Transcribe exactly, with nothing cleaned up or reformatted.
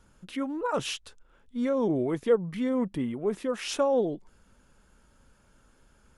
You must. You, with your beauty, with your soul.